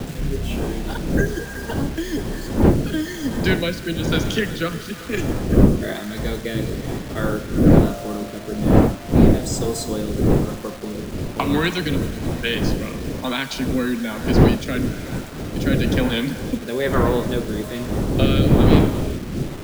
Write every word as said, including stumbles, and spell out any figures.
Dude, my screen just says kick Josh. Alright, I'm gonna go get our uh, portal pepper now. We have soul soil to cover up our portal. I'm worried they're gonna move base, bro. I'm actually worried now because we tried we tried to kill him. Do we have a roll of no griefing? Uh, I mean,